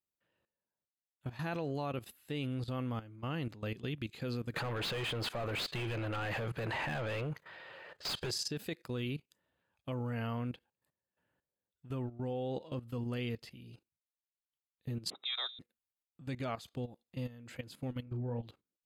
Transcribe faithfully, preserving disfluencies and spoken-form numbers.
I've had a lot of things on my mind lately because of the conversations Father Stephen and I have been having, specifically around the role of the laity in the gospel and transforming the world.